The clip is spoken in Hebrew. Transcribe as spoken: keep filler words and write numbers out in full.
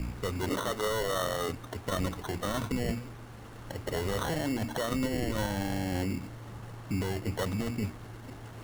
ובדרך אגב, התקופה הנוכחית אנחנו, הקורחון, נתקלנו בהתאגדות